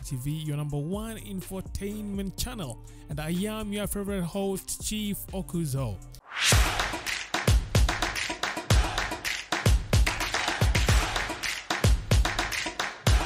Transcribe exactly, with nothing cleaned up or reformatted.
T V, your number one infotainment channel, and I am your favorite host, Chief Okuzo.